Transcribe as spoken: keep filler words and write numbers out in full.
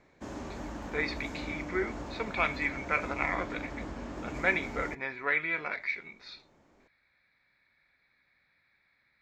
They speak Hebrew, sometimes even better than Arabic, and many vote in Israeli elections.